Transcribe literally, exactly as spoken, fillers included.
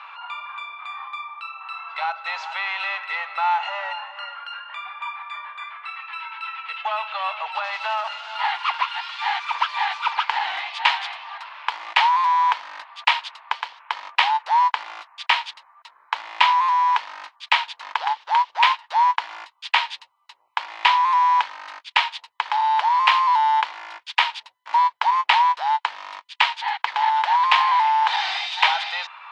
Got this feeling in my head. It won't go away now.